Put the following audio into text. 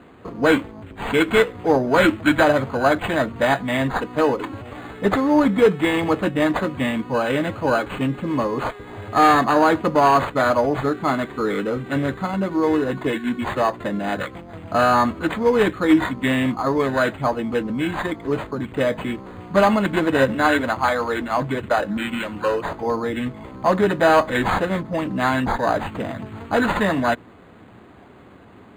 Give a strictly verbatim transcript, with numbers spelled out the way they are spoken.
Wait, kick it? Or wait, we gotta have a collection of Batman's abilities. It's a really good game with a dense of gameplay and a collection to most. Um, I like the boss battles, they're kind of creative, and they're kind of really like a Ubisoft fanatic. Um, it's really a crazy game. I really like how they made the music, it was pretty catchy, but I'm going to give it a, not even a higher rating, I'll give it about a medium-low score rating. I'll give it about a seven point nine slash ten. I just didn't like